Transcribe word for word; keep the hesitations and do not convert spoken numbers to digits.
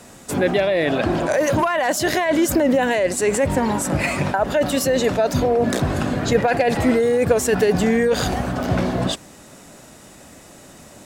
Mais bien réel. Euh, voilà, surréalisme mais bien réel, c'est exactement ça. Après, tu sais, j'ai pas trop... J'ai pas calculé quand c'était dur.